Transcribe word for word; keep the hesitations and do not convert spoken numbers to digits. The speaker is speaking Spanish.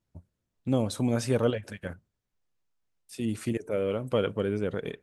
No, es como una sierra eléctrica. Sí, filetadora, para- parece ser. eh,